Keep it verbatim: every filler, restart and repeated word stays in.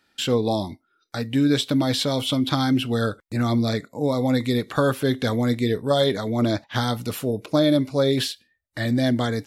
so long. I do this to myself sometimes where, you know, I'm like, oh, I want to get it perfect. I want to get it right. I want to have the full plan in place. And then by the